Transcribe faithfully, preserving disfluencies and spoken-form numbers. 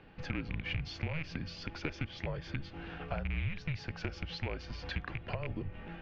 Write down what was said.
to resolution slices, successive slices, and we use these successive slices to compile them